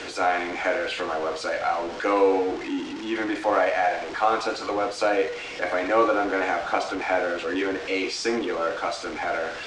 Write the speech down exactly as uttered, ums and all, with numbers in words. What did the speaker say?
designing headers for my website. I'll go e even before I add any content to the website. If I know that I'm going to have custom headers or even a singular custom header,